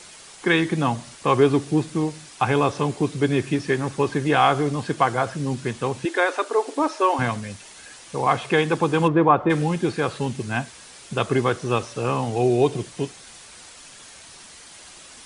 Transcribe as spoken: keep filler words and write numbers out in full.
Creio que não. Talvez o custo, a relação custo-benefício aí não fosse viável e não se pagasse nunca. Então fica essa preocupação realmente. Eu acho que ainda podemos debater muito esse assunto, né? Da privatização ou outro